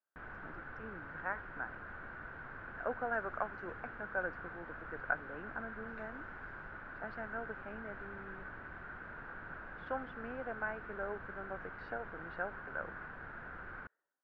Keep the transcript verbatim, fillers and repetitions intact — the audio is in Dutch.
Want het team draagt mij. Ook al heb ik af en toe echt nog wel het gevoel dat ik het alleen aan het doen ben. Zij zijn wel degene die soms meer in mij geloven dan dat ik zelf in mezelf geloof.